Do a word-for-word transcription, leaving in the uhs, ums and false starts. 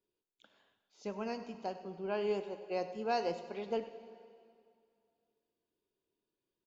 Segona entitat cultural i recreativa després del